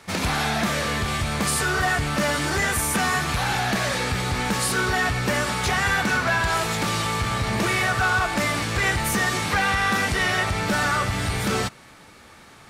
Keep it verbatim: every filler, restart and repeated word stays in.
So let them listen, so let them gather round. We have all been bitten, branded, bound.